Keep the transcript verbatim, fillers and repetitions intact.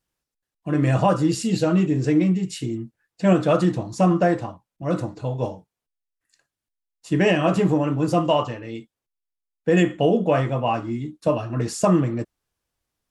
我哋未開始思想呢段聖經之前，請我再一次同心低頭，我哋同禱告。慈悲人嘅天父，我哋滿心多謝你，俾你寶貴嘅話語作為我哋生命嘅